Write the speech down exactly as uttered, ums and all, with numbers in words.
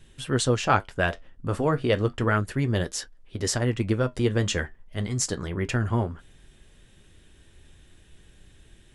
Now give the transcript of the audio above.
were so shocked that, before he had looked around three minutes, he decided to give up the adventure and instantly return home.